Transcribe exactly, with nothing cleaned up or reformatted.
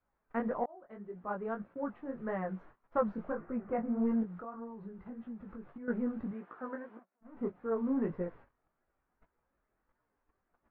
and all ended by the unfortunate man's subsequently getting wind of Goneril's intention to procure him to be permanently treated for a lunatic.